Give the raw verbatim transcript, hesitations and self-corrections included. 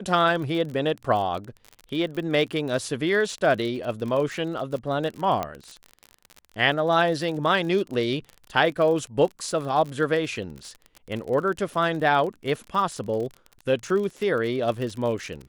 time he had been at Prague, he had been making a severe study of the motion of the planet Mars, analyzing minutely Tycho's books of observations in order to find out, if possible, the true theory of his motion.